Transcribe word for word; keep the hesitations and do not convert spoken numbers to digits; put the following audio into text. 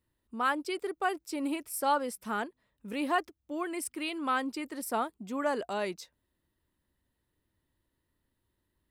मानचित्र पर चिह्नित सभ स्थान वृहत पूर्ण स्क्रीन मानचित्रसँ जुड़ल अछि।